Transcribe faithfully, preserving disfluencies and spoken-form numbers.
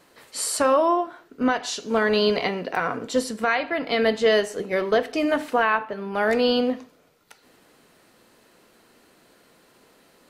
So much learning and um, just vibrant images. You're lifting the flap and learning